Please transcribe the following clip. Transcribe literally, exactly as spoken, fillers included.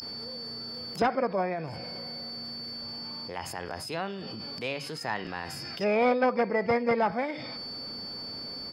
Ya, pero todavía no. La salvación de sus almas. ¿Qué es lo que pretende la fe?